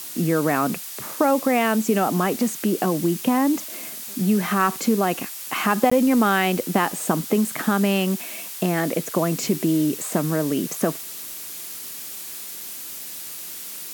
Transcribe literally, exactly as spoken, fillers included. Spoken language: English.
year-round programs. You know, it might just be a weekend. You have to like have that in your mind that something's coming and it's going to be some relief. So